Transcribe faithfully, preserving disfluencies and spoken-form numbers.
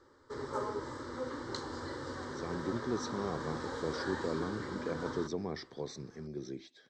Sein dunkles Haar war etwa schulterlang und er hatte Sommersprossen im Gesicht.